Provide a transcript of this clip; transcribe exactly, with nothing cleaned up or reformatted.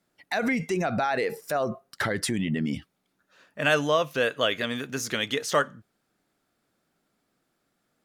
everything about it felt cartoony to me. And I love that, like, I mean, this is going to get start